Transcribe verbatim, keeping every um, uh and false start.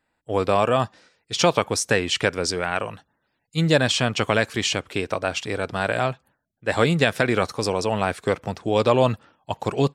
oldalra, és csatlakozz te is kedvező áron. Ingyenesen csak a legfrissebb két adást éred már el, de ha ingyen feliratkozol az onlifekör pont hu oldalon, akkor ott